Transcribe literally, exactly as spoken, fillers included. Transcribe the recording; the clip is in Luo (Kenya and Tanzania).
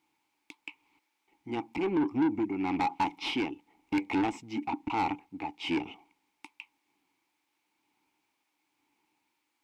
Nyathino nobedo namba achiel e klas ji apar gachiel.